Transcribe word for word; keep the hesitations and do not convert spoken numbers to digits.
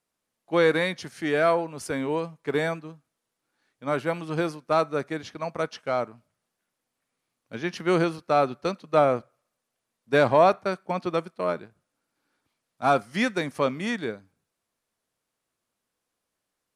coerente, fiel no Senhor, crendo, e nós vemos o resultado daqueles que não praticaram. A gente vê o resultado tanto da derrota quanto da vitória. A vida em família